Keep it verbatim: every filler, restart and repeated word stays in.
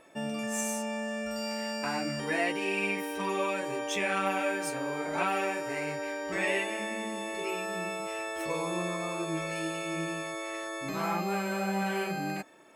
I'm ready for the jars, or are they ready for me? Mama,